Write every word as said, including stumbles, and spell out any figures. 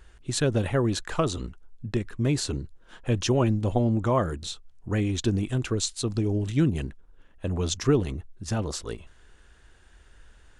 He said that Harry's cousin, Dick Mason, had joined the Home Guards, raised in the interests of the old Union, and was drilling zealously.